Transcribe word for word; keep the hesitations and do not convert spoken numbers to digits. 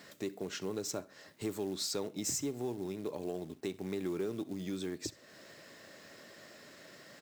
Ele continuou nessa revolução e se evoluindo ao longo do tempo, melhorando o user experience.